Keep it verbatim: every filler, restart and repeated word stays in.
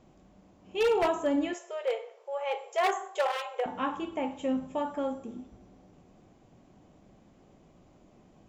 He was a new student who had just joined the architecture faculty.